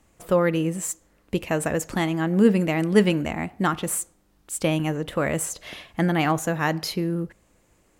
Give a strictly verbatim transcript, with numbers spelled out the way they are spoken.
authorities because I was planning on moving there and living there, not just staying as a tourist. And then I also had to